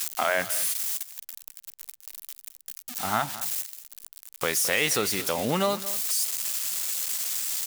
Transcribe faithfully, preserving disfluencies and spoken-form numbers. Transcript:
A ver. Ajá. Pues seis, osito. Uno.